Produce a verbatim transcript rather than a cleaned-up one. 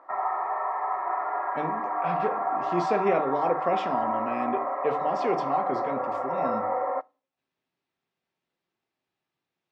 And I, he said he had a lot of pressure on him, and if Masahiro Tanaka is going to perform,